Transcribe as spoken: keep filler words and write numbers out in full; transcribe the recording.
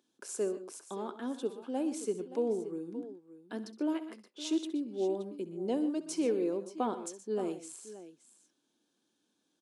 Silks are out of place in a ballroom, and black should be worn in no material but lace.